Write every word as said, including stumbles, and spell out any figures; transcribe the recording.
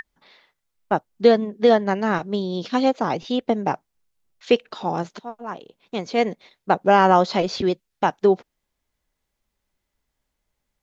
แบบเดือนเดือนนั้นอ่ะมีค่าใช้จ่ายที่เป็นแบบฟิกคอสเท่าไหร่อย่างเช่นแบบเวลาเราใช้ชีวิตแบบดู